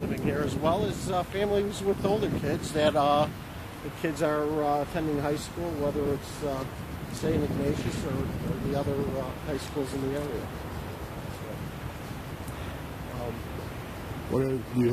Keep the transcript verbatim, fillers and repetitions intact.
living here, as well as uh, families with older kids that uh, the kids are uh, attending high school, whether it's uh, Saint Ignatius or, or the other uh, high schools in the area. So, um, what are, do you